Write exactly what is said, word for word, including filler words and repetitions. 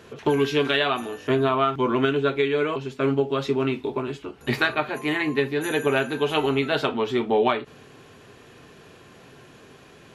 Conclusión, que allá vamos. Venga, va. Por lo menos ya que lloro, pues estar un poco así bonito con esto. Esta caja tiene la intención de recordarte cosas bonitas, pues sí, pues guay.